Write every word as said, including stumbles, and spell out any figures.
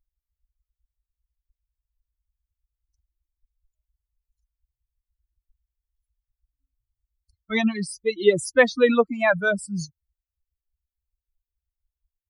We're going to be especially looking at verses